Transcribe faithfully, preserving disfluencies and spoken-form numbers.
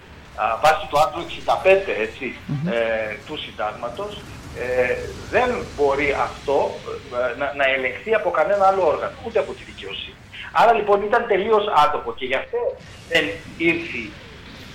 βάσει του άρθρου εξήντα πέντε έτσι, mm-hmm. ε, του συντάγματος, ε, δεν μπορεί αυτό ε, να, να ελεγχθεί από κανένα άλλο όργανο, ούτε από τη δικαιοσύνη. Άρα λοιπόν ήταν τελείως άτομο και γι' αυτό δεν ήρθε